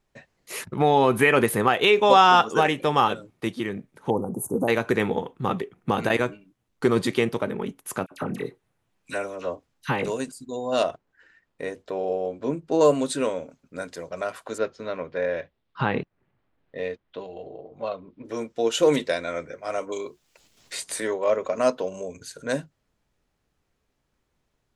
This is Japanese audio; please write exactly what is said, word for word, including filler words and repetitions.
もうゼロですね。まあ、英語ほ、ほぼはゼロか。割とまあ、うん。できる方なんですけど、大学でも、まあ、べまあ、うんう大学ん。の受験とかでも使ったんで、なるほど。はい。ドイツ語は、えっと、文法はもちろん、なんていうのかな、複雑なので、はい。えっと、まあ、文法書みたいなので学ぶ必要があるかなと思うんですよね。